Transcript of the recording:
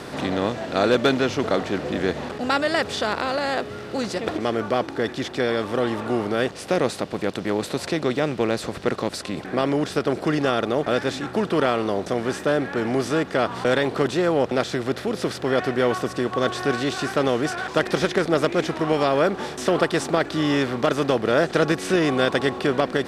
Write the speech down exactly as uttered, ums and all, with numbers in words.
No, ale będę szukał cierpliwie. Mamy lepsze, ale ujdzie. Mamy babkę, Kiszkę w roli głównej. Starosta powiatu białostockiego Jan Bolesław Perkowski. Mamy ucztę tą kulinarną, ale też i kulturalną. Są występy, muzyka, rękodzieło naszych wytwórców z powiatu białostockiego, ponad czterdzieści stanowisk. Tak troszeczkę na zapleczu próbowałem. Są takie smaki bardzo dobre, tradycyjne, tak jak babka